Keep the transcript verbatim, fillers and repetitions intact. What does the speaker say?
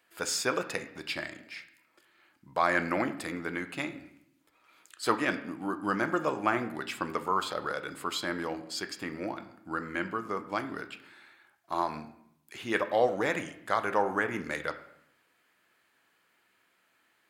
facilitate the change by anointing the new king. So again, re- remember the language from the verse I read in First Samuel sixteen one. Remember the language. Um, he had already, God had already made a